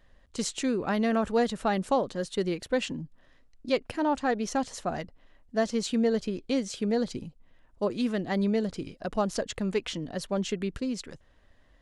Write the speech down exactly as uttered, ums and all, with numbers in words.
'Tis true, I know not where to find fault as to the expression; yet cannot I be satisfied that his humility is humility, or even an humility upon such conviction as one should be pleased with.